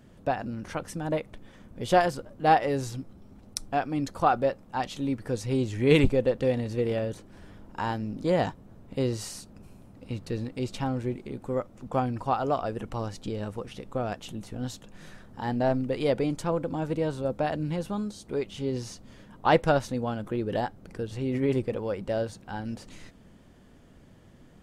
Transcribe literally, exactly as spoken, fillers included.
better than Truxim Addict, which that is, that is that means quite a bit actually, because he's really good at doing his videos, and yeah, his his, his channel's really grown quite a lot over the past year. I've watched it grow actually, to be honest. And um, but yeah, being told that my videos are better than his ones, which is, I personally won't agree with that, because he's really good at what he does. And